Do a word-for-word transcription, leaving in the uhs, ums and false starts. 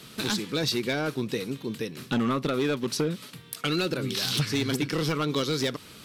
possible, així que content, content. En una altra vida, potser? En una altra vida. Sí, m'estic reservant coses ja